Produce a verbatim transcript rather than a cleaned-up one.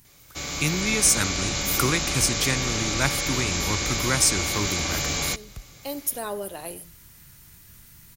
In the Assembly, Glick has a generally left-wing or progressive voting record. En trouwerij.